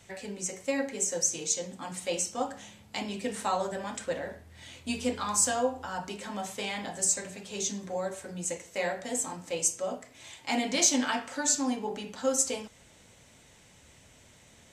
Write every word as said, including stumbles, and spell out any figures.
American Music Therapy Association on Facebook, and you can follow them on Twitter. You can also uh, become a fan of the Certification Board for Music Therapists on Facebook. In addition, I personally will be posting